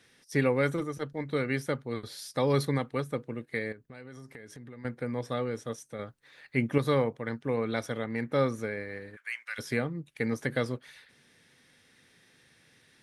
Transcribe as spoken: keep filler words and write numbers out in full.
Si lo ves desde ese punto de vista, pues todo es una apuesta, porque hay veces que simplemente no sabes hasta, incluso, por ejemplo, las herramientas de, de inversión, que en este caso